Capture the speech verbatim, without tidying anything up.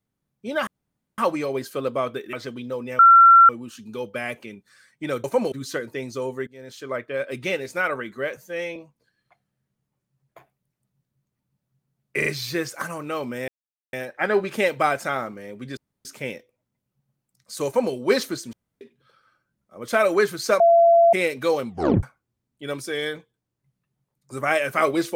You know how we always feel about the that we know now. We wish we can go back and, you know, do certain things over again and shit like that. Again, it's not a regret thing. It's just, I don't know, man. I know we can't buy time, man. We just can't. So if I'm going to wish for some shit, I'm going to try to wish for something I can't go and, you know what I'm saying? If I if I wish for